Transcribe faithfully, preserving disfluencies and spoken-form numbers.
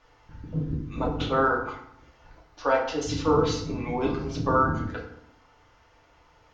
McClurg practiced first in Williamsburg.